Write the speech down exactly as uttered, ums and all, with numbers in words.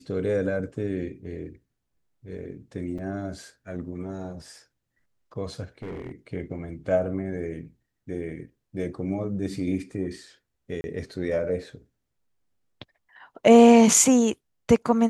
historia del arte, eh, eh, tenías algunas cosas que, que comentarme de, de, de cómo decidiste eh, estudiar eso. Eh, sí, te comento.